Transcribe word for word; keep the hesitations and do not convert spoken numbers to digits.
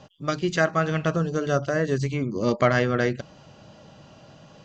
बाकी चार पाँच घंटा तो निकल जाता है, जैसे कि अ, पढ़ाई वढ़ाई